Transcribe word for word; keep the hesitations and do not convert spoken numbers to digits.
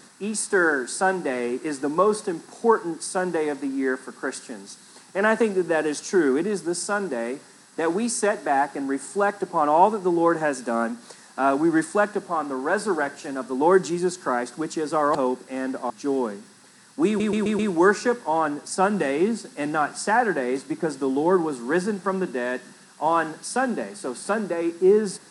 Easter Sunday is the most important Sunday of the year for Christians. And I think that that is true. It is the Sunday that we set back and reflect upon all that the Lord has done. Uh, we reflect upon the resurrection of the Lord Jesus Christ, which is our hope and our joy. We, we, we worship on Sundays and not Saturdays because the Lord was risen from the dead on Sunday. So Sunday is